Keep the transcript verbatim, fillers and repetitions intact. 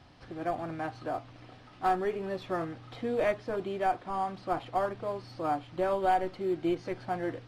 because I don't want to mess it up. I'm reading this from two X O D dot com slash articles slash Dell Latitude D six hundred